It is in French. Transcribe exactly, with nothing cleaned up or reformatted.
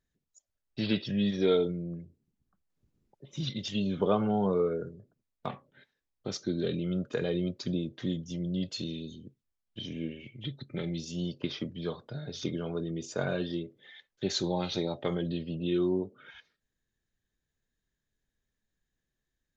Si je l'utilise, euh, si j'utilise vraiment, euh, enfin, parce que à la limite, à la limite tous les tous les dix minutes, j'ai- je- j'écoute ma musique et je fais plusieurs tâches et que j'envoie des messages et très souvent je regarde pas mal de vidéos.